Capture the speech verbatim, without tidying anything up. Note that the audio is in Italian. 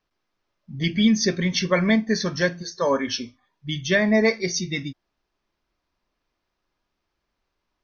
Dipinse principalmente soggetti storici, di genere e si dedicò